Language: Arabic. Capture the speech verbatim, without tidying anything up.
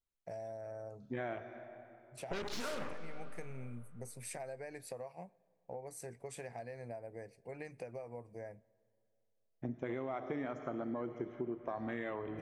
آه يا مش عارف حاجة تانية ممكن، بس مش على بالي بصراحة. هو بس الكشري حاليا اللي على بالي. قول لي انت بقى برضو يعني. انت جوعتني اصلا لما قلت الفول والطعميه